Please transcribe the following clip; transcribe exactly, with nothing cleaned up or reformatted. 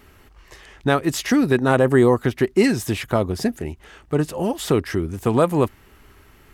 Now, it's true that not every orchestra is the Chicago Symphony, but it's also true that the level of